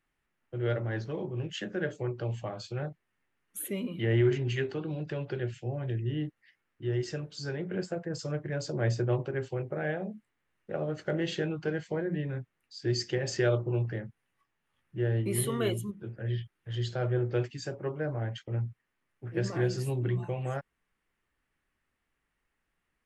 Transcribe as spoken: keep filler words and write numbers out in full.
quando eu era mais novo, não tinha telefone tão fácil, né? E Sim. aí hoje em dia todo mundo tem um telefone ali, e aí você não precisa nem prestar atenção na criança mais. Você dá um telefone para ela, e ela vai ficar mexendo no telefone ali, né? Você esquece ela por um tempo. E Isso aí mesmo. a gente, a gente está vendo tanto que isso é problemático, né? Porque as crianças Demais, não brincam demais. mais.